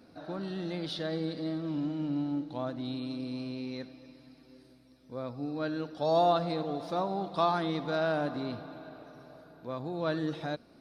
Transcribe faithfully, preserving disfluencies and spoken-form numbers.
كل شيء قدير وهو القاهر فوق عباده وهو الحكيم